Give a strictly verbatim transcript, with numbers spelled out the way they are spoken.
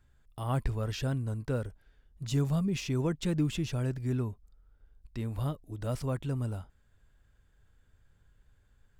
आठ वर्षांनंतर जेव्हा मी शेवटच्या दिवशी शाळेत गेलो तेव्हा उदास वाटलं मला.